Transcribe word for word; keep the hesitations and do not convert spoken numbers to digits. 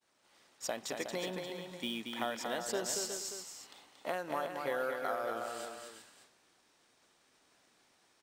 Scientific name, V. parasinensis, and my pair of